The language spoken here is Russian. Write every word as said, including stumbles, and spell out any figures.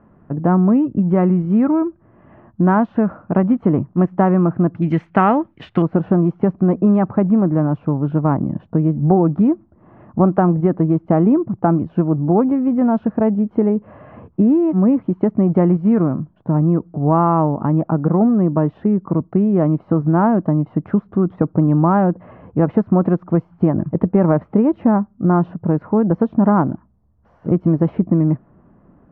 когда мы идеализируем наших родителей. Мы ставим их на пьедестал, что совершенно естественно и необходимо для нашего выживания, что есть боги, вон там где-то есть Олимп, там живут боги в виде наших родителей, и мы их, естественно, идеализируем, что они вау, они огромные, большие, крутые, они все знают, они все чувствуют, все понимают и вообще смотрят сквозь стены. Это первая встреча наша происходит достаточно рано с этими защитными механизмами.